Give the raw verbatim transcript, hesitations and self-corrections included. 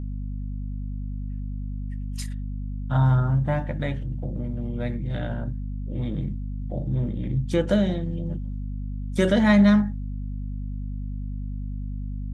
À, ra cái đây cũng, cũng gần à, cũng, cũng chưa tới chưa tới hai năm.